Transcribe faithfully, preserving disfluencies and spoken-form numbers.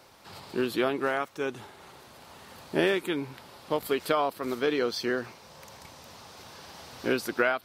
There's the ungrafted. And you can hopefully tell from the videos here. There's the graft.